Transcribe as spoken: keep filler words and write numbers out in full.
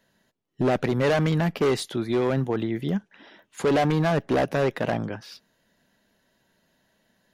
La primera mina que estudió en Bolivia fue la mina de plata de Carangas.